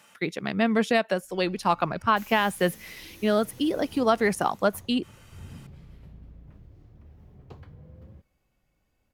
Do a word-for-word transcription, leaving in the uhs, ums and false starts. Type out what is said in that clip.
preach at my membership. That's the way we talk on my podcast is, you know, let's eat like you love yourself. Let's eat